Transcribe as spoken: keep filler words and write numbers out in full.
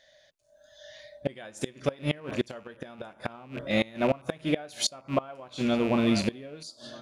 Hey guys, David Clayton here with Guitar Breakdown dot com, and I want to thank you guys for stopping by, watching another one of these videos.